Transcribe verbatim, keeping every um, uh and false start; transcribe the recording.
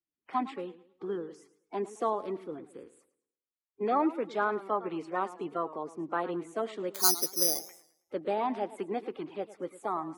country, blues, and soul influences. Known for John Fogerty's raspy vocals and biting socially conscious lyrics, the band had significant hits with songs